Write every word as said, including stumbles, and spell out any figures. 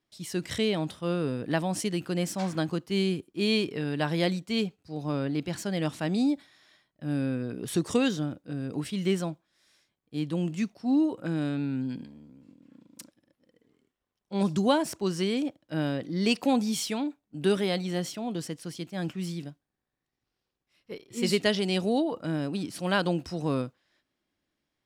qui se crée entre, heu, l'avancée des connaissances d'un côté et heu, la réalité pour, heu, les personnes et leurs familles, heu, se creuse, heu, au fil des ans. Et donc du coup, hem, on doit se poser, heu, les conditions de réalisation de cette société inclusive. Et et Ces je états généraux, heu, oui, sont là donc pour, heu